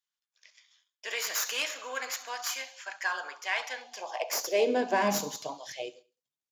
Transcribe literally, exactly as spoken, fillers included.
Er is een skeafergoedingspotje foar calamiteiten troch ekstreme waarsomstannichheden.